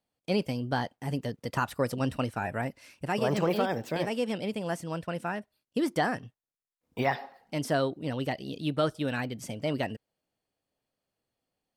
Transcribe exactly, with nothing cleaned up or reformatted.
anything, but I think the, the top score is a one twenty-five, right? If I gave one twenty-five, him any, that's right. If I gave him anything less than one twenty-five, he was done. Yeah. And so, you know, we got, you both, you and I did the same thing. We got